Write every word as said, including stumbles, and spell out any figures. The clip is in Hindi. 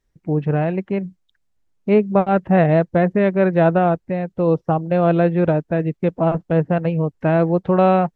पूछ रहा है। लेकिन एक बात है, पैसे अगर ज्यादा आते हैं तो सामने वाला जो रहता है जिसके पास पैसा नहीं होता है वो थोड़ा